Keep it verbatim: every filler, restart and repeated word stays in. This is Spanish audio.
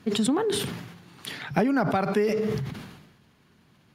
derechos humanos. Hay una parte